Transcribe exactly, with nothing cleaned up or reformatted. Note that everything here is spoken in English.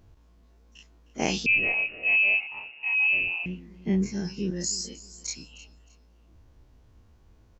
that he until he was sixteen.